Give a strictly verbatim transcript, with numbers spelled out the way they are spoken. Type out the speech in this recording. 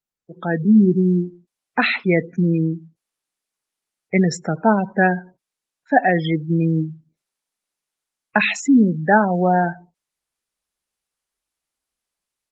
قديري أحيتني، إن استطعت فأجبني، أحسن الدعوة